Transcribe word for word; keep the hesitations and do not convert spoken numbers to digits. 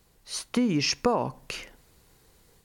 styrspak,